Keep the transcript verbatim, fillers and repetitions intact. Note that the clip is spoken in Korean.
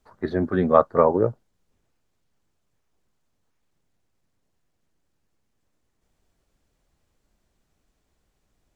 계신 분인 것 같더라고요.